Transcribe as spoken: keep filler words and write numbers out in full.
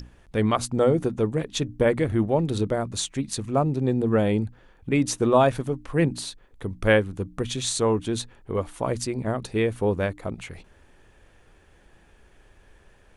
They must know that the wretched beggar who wanders about the streets of London in the rain leads the life of a prince compared with the British soldiers who are fighting out here for their country.